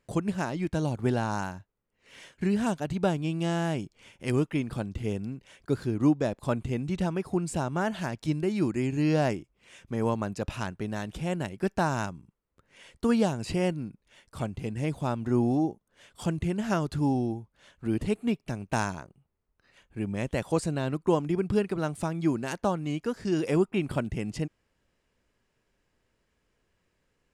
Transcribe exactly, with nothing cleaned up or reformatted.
ค้นหาอยู่ตลอดเวลาหรือหากอธิบายง่ายๆ Evergreen Content ก็คือรูปแบบคอนเทนต์ที่ทำให้คุณสามารถหากินได้อยู่เรื่อยๆไม่ว่ามันจะผ่านไปนานแค่ไหนก็ตามตัวอย่างเช่นคอนเทนต์ให้ความรู้คอนเทนต์ how to หรือเทคนิคต่างๆหรือแม้แต่โฆษณานุกรมที่เพื่อนๆกำลังฟังอยู่ณตอนนี้ก็คือ Evergreen Content เช่น